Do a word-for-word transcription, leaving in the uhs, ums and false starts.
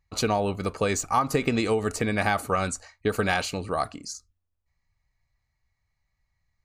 all over the place. I'm taking the over ten and a half runs here for Nationals Rockies.